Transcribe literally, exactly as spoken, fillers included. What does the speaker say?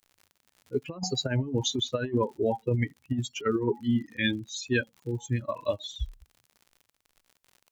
The class assignment was to study about Walter Makepeace, Gerald E. and Syed Hossein Atlas.